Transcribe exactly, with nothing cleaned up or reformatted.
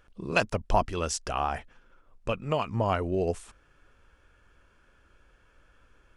Let the populace die, but not my wolf.